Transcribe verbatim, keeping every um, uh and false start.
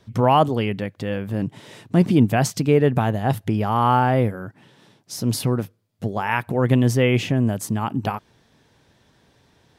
broadly addictive and might be investigated by the F B I or some sort of black organization that's not doc.